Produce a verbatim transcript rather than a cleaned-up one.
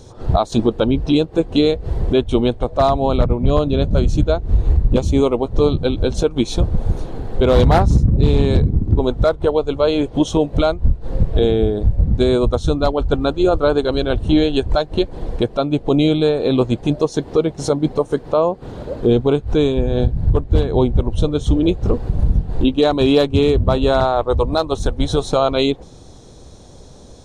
a cincuenta mil clientes que, de hecho, mientras estábamos en la reunión y en esta visita, ya ha sido repuesto el, el, el servicio. Pero además, eh, comentar que Aguas del Valle dispuso un plan eh, de dotación de agua alternativa a través de camiones aljibe y estanque que están disponibles en los distintos sectores que se han visto afectados eh, por este corte o interrupción del suministro, y que a medida que vaya retornando el servicio se van a ir